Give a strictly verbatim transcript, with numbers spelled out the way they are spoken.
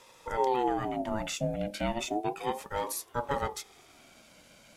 Anlehnung an den deutschen militärischen Begriff als Operett.